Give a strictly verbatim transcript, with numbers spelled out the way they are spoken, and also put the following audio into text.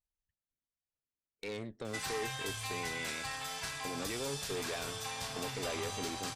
Entonces, este, como no llegó, pues ya como que la guía se le hizo un